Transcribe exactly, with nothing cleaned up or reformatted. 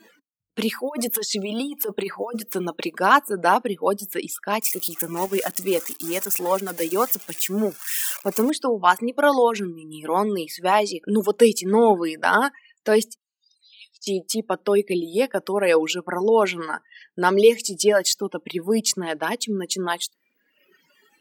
приходится шевелиться, приходится напрягаться, да, приходится искать какие-то новые ответы. И это сложно дается. Почему? Потому что у вас не проложены нейронные связи, ну вот эти новые, да, то есть идти по той колее, которая уже проложена. Нам легче делать что-то привычное, да, чем начинать